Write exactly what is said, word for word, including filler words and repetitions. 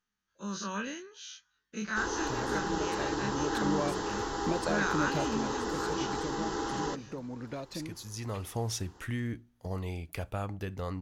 os orange, pegasse le bandiere Parce que tu dis, dans le fond, c'est plus on est capable d'être dans